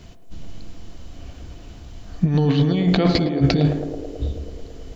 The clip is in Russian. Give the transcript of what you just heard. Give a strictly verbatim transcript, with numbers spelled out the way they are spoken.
нужны котлеты